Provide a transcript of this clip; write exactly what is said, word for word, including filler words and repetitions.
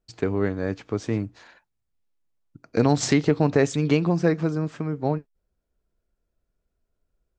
de terror, né? Tipo assim, eu não sei o que acontece, ninguém consegue fazer um filme bom